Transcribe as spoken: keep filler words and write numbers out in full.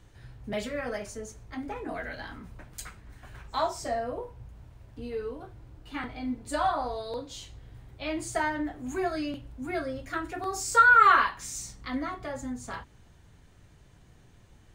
Measure your laces and then order them. Also, you can indulge in some really, really comfortable socks, and that doesn't suck.